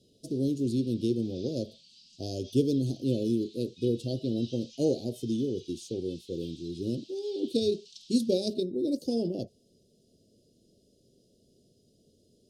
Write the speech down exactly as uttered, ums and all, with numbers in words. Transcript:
The Rangers even gave him a look, uh, given, you know, they were talking at one point, oh, out for the year with these shoulder and foot injuries. And, oh, okay, he's back, and we're going to call him up.